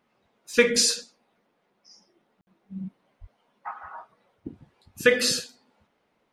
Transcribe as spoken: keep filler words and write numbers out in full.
Fix. Fix.